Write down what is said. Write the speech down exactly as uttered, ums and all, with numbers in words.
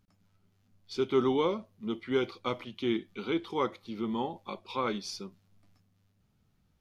Cette loi ne put être appliquée rétroactivement à Price.